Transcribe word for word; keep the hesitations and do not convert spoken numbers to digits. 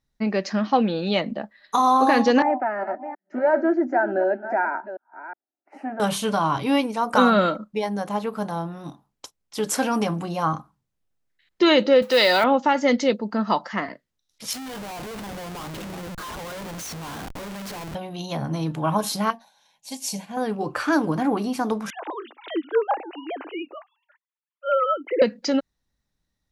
那个陈浩民演的。我感觉那一版主要就是讲哪吒。是的，是的，因为你知道港嗯，编的，他就可能就侧重点不一样。对对对，然后发现这部更好看。是的，就很多嘛，就是我也很喜欢，我也很喜欢范冰冰演的那一部。然后其他，其实其他的我看过，但是我印象都不是。这个真的